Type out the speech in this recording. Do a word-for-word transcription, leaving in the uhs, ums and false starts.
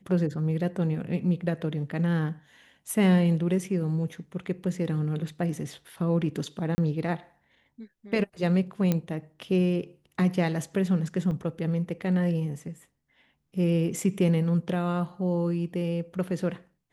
proceso migratorio, eh, migratorio en Canadá se ha endurecido mucho porque pues era uno de los países favoritos para migrar. Pero Ujú. ella me cuenta que allá las personas que son propiamente canadienses eh, sí tienen un trabajo y de profesora.